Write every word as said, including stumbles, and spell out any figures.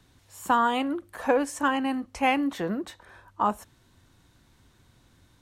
Sine, cosine, and tangent are